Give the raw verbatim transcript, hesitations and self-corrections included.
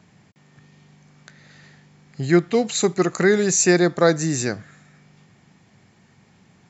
ютуб супер крылья серия про дизи